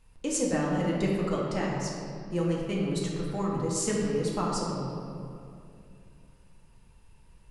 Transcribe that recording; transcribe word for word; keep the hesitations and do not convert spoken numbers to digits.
Isabel had a difficult task. The only thing was to perform it as simply as possible.